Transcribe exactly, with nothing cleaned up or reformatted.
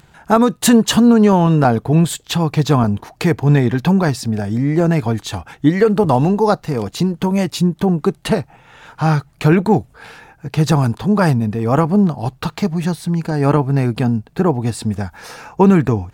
아무튼 첫눈이 오는 날 공수처 개정안 국회 본회의를 통과했습니다. 일 년에 걸쳐 일 년도 넘은 것 같아요. 진통의 진통 끝에 아 결국 개정안 통과했는데 여러분 어떻게 보셨습니까? 여러분의 의견 들어보겠습니다. 오늘도